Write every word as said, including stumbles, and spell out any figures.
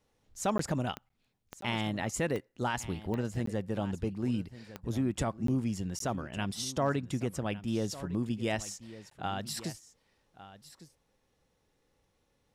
summer's coming up. And I said it last week. One of the things I did on The Big Lead was we would talk movies in the summer. And I'm starting to get some ideas for movie guests. Uh, just because...